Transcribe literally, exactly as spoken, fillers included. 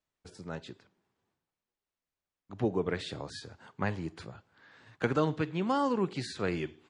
значит, к Богу обращался, молитва. Когда он поднимал руки свои,